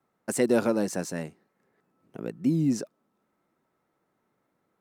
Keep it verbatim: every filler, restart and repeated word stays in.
Assez de relais, ça c'est. But these